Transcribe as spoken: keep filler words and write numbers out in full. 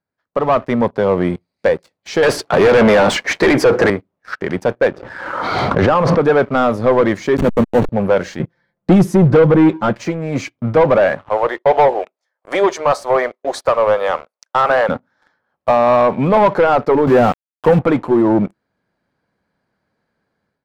prvá Timotejovi päť šesť a Jeremiáš štyridsaťtri štyridsaťpäť. Žalm stodevätnásť hovorí v šesťdesiatom ôsmom verši: Ty si dobrý a činíš dobré, hovorí o Bohu. Vyuč ma svojim ustanoveniam. Amen. Uh, mnohokrát to ľudia komplikujú